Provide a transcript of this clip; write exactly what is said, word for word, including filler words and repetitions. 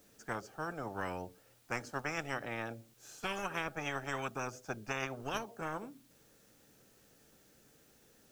Discuss her new role. Thanks for being here, Anne. So happy you're here with us today. Welcome.